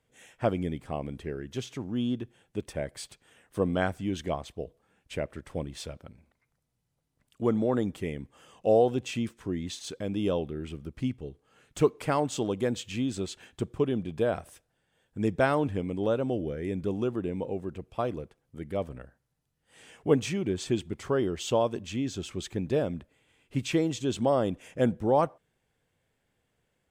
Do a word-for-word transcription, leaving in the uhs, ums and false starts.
having any commentary, just to read the text from Matthew's Gospel, chapter twenty-seven. When morning came, all the chief priests and the elders of the people took counsel against Jesus to put him to death. And they bound him and led him away and delivered him over to Pilate, the governor. When Judas, his betrayer, saw that Jesus was condemned, he changed his mind and brought